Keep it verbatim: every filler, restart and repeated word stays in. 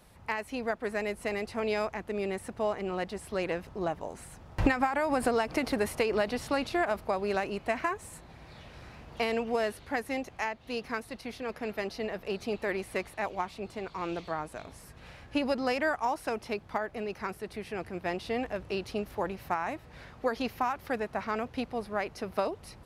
as he represented San Antonio at the municipal and legislative levels. Navarro was elected to the state legislature of Coahuila y Tejas and was present at the Constitutional Convention of eighteen thirty-six at Washington on the Brazos. He would later also take part in the Constitutional Convention of eighteen forty-five, where he fought for the Tejano people's right to vote